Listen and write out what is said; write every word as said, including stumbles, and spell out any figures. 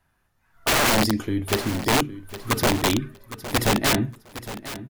Other names include vitamin D, vitamin B, vitamin N,